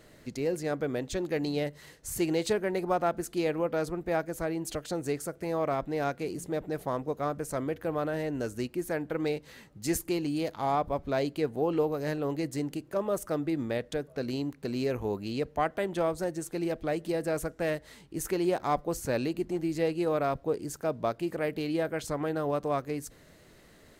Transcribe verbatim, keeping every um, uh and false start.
Details यहाँ पे mention करनी है। सिग्नेचर करने के बाद आप इसकी एडवर्टाइजमेंट पे आके सारी इंस्ट्रक्शंस देख सकते हैं और आपने आके इसमें अपने फॉर्म को कहाँ पे सबमिट करवाना है, नज़दीकी सेंटर में, जिसके लिए आप अप्लाई के वो लोग अहल होंगे जिनकी कम अज़ कम भी मैट्रिक तलीम क्लियर होगी। ये पार्ट टाइम जॉब्स हैं जिसके लिए अप्लाई किया जा सकता है। इसके लिए आपको सैलरी कितनी दी जाएगी और आपको इसका बाकी क्राइटेरिया अगर समझना हुआ तो आके इस